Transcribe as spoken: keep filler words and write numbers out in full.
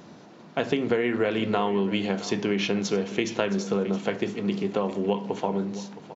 I think very rarely now will we have situations where face time is still an effective indicator of work performance